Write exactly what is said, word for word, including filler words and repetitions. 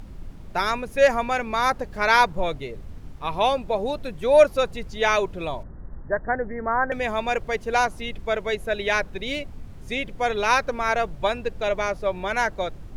तामसे हमर माथ खराब भऽ गेल आ हम बहुत जोरसँ चिचिया उठलहुँ जखन विमानमे हमर पछिला सीट पर बैसल यात्री सीट पर लात मारब बन्द करबासँ मना कऽ